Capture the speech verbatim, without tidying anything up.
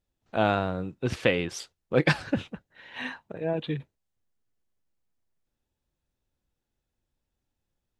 um this phase. Like, I got you.